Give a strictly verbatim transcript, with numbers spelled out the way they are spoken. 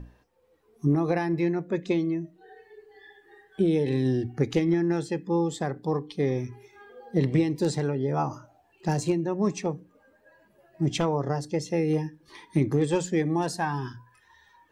uno grande y uno pequeño, y el pequeño no se pudo usar porque el viento se lo llevaba. Está haciendo mucho, mucha borrasca ese día. Incluso subimos a,